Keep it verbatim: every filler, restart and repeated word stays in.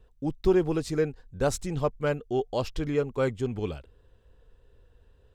উত্তরে বলেছিলেন Dustin Hoffman ও Australian কয়েকজন বোলার